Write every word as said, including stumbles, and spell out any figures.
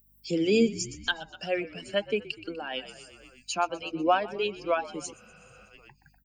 He lived a peripatetic life, traveling widely throughout his